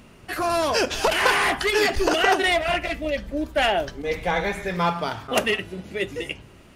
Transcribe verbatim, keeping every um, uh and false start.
¡Hijo! ¡Ah! ¡Chinga tu madre, Varga, hijo de puta! Me caga este mapa. Joder, eres un pendejo.